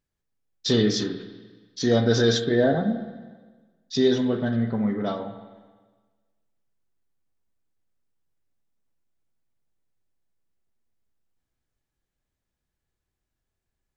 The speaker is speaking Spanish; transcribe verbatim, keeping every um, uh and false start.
Sí, sí. Si donde se descuidaran, sí es un golpe anímico muy bravo.